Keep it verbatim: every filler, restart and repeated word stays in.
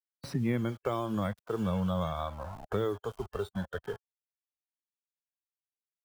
asi nie je mentálna extrémna únava, áno. To, je, to sú presne také